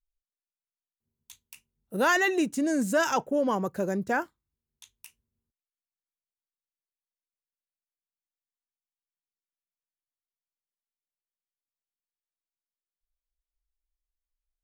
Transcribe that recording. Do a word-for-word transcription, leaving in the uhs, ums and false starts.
Ranar Litinin za a koma makaranta?